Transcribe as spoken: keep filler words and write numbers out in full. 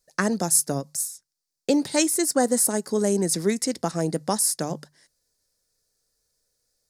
and bus stops. In places where the cycle lane is routed behind a bus stop,